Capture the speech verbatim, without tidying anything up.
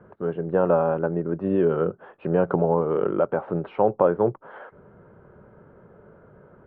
Moi, j'aime bien la, la mélodie, euh, j'aime bien comment euh, la personne chante, par exemple.